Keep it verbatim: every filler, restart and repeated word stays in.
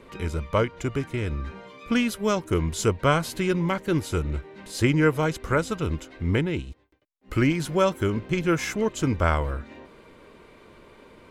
is about to begin. Please welcome Sebastian Mackensen, Senior Vice President, Mini. Please welcome Peter Schwarzenbauer,